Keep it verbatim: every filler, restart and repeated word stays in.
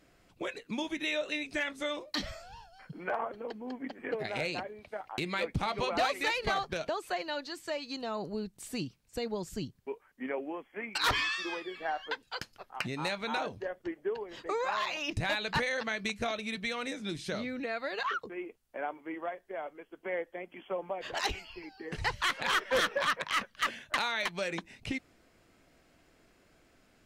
When movie deal anytime soon? No, no movie deal. Hey, not, not anytime. it might you pop up like this. No, up. Don't say no. Just say, you know, we'll see. Say we'll see. Well, you know, we'll see. You see the way this happens. You I, never I, know. I'll definitely do it. Right. Tyler Perry might be calling you to be on his new show. You never know. See, and I'm going to be right there. Mister Perry, thank you so much. I appreciate this. All right, buddy. Keep